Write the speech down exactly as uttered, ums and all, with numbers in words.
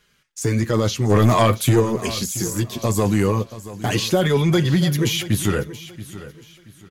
Sendikalaşma oranı artıyor, eşitsizlik azalıyor. Ya işler yolunda gibi gitmiş bir süre.